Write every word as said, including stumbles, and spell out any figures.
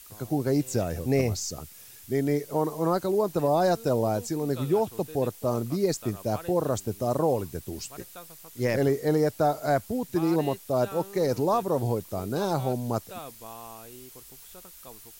kuinka itse aiheuttamassaan. Niin, niin on, on aika luontevaa ajatella, että silloin niin johtoportaan viestintää porrastetaan roolitetusti. Yep. Eli, eli että Putin ilmoittaa, että okei, että Lavrov hoitaa nämä hommat,